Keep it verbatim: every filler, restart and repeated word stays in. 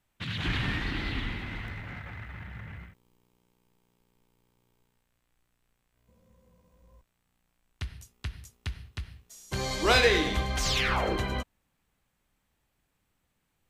Ready!